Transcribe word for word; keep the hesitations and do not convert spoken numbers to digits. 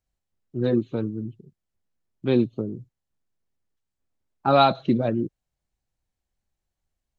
बिल्कुल बिल्कुल। बिल्कुल। अब आपकी बारी।